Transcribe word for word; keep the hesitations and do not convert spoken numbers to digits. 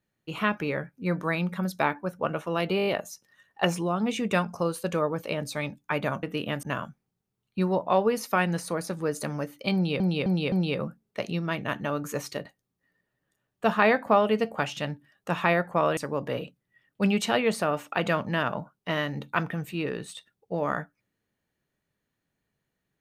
Be happier, your brain comes back with wonderful ideas. As long as you don't close the door with answering, I don't the answer now. You will always find the source of wisdom within you, in you, in you, in you that you might not know existed. The higher quality the question, the higher quality the answer will be. When you tell yourself, I don't know, and I'm confused, or